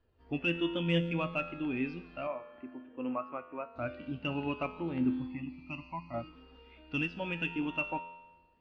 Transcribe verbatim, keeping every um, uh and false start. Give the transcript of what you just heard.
Completou também aqui o ataque do Enzo, tá? Ó, tipo, ficou no máximo aqui o ataque. Então eu vou voltar pro Endo, porque é no que eu quero focar. Então nesse momento aqui eu vou estar focando